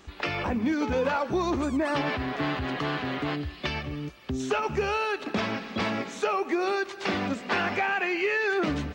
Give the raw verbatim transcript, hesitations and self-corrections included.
I knew that I would now. So good, so good, 'cause I got you.